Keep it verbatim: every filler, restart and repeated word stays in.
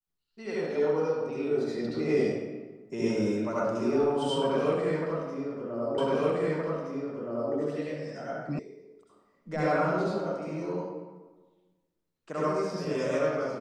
Sí, estoy de acuerdo contigo. Yo siento que eh, el partido, sobre todo el que viene partido, pero la sobre todo el que viene partido, pero la U F en general, eh, ganando ese partido, creo que se acelera la